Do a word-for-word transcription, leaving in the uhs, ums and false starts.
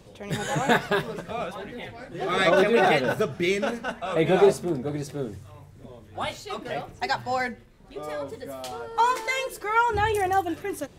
Turn your head that way. Oh, that's pretty cool. All right, can we get the bin? Hey, go get a spoon. Go get a spoon. What? Okay. I got bored. You talented as fuck. Oh, thanks, girl. Now you're an elven princess.